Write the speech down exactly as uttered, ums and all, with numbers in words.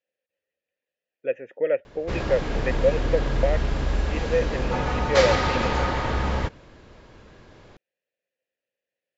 Las escuelas públicas de Comstock Park sirve el municipio de Alpine.